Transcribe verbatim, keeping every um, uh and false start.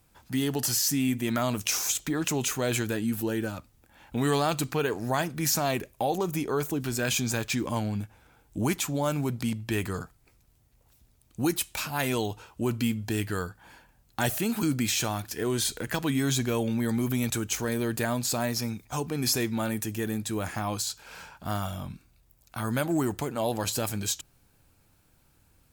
be able to see the amount of tr- spiritual treasure that you've laid up. And we were allowed to put it right beside all of the earthly possessions that you own. Which one would be bigger? Which pile would be bigger? I think we would be shocked. It was a couple years ago when we were moving into a trailer, downsizing, hoping to save money to get into a house. Um, I remember we were putting all of our stuff into storage.